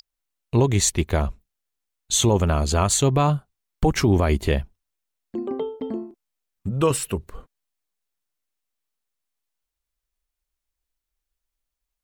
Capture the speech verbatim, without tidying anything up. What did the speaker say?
Logistika. Slovná zásoba. Počúvajte. Dostup.